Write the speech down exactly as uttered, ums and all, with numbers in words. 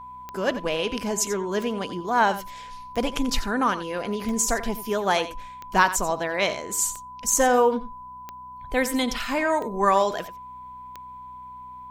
good way because you're living what you love, but it can turn on you and you can start to feel like that's all there is. So there's an entire world of